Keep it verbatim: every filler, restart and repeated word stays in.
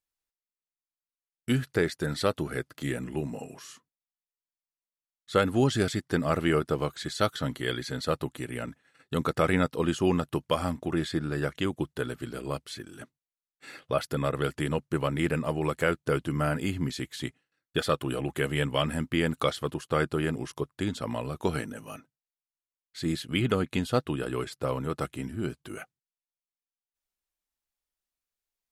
Yhteisten satuhetkien lumous. Sain vuosia sitten arvioitavaksi saksankielisen satukirjan, jonka tarinat oli suunnattu pahankurisille ja kiukutteleville lapsille. Lasten arveltiin oppivan niiden avulla käyttäytymään ihmisiksi, ja satuja lukevien vanhempien kasvatustaitojen uskottiin samalla kohenevan. Siis vihdoinkin satuja, joista on jotakin hyötyä.